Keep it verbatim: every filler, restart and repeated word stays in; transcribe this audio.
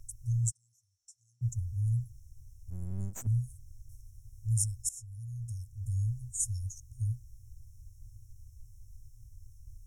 Visit